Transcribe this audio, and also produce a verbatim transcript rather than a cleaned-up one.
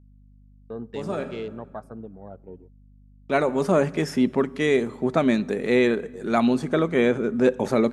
Son Vos temas sabés, que no pasan de moda, creo yo. claro, vos sabés que sí, porque justamente eh, la música lo que es, de- o sea, lo